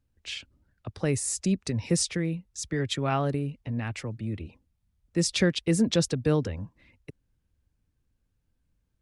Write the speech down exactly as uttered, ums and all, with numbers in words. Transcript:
a place steeped in history, spirituality, and natural beauty. This church isn't just a building.